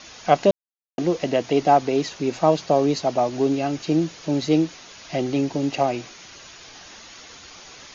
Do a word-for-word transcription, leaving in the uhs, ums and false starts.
After a look at the database, we found stories about Gunyang Qing, Feng Xing, and Ling Kun Choi.